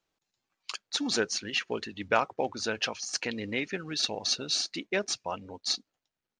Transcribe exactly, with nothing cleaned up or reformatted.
Zusätzlich wollte die Bergbaugesellschaft Scandinavian Resources die Erzbahn nutzen.